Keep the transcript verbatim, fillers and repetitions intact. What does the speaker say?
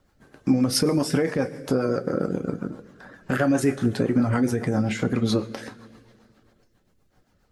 ممثلة مصرية كانت آه، غمزت له تقريبا او حاجة زي كده، انا مش فاكر بالظبط.